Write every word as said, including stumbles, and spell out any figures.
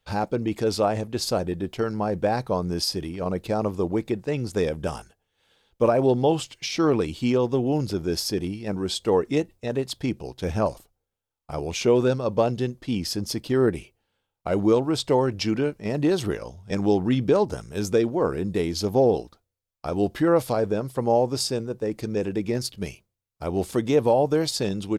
happen because I have decided to turn my back on this city on account of the wicked things they have done. But I will most surely heal the wounds of this city and restore it and its people to health. I will show them abundant peace and security. I will restore Judah and Israel, and will rebuild them as they were in days of old. I will purify them from all the sin that they committed against me. I will forgive all their sins which